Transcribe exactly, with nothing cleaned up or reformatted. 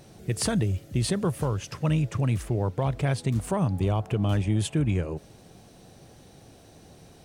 It's Sunday, December first, twenty twenty-four, broadcasting from the Optimize You studio.